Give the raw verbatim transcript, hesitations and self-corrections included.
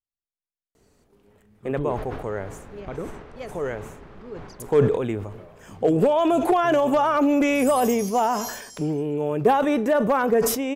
In the book of chorus. Yes. Yes. Chorus. Good. Called Oliver. Oh, woman, Quan of Ambi Oliver. On David the Bangachi.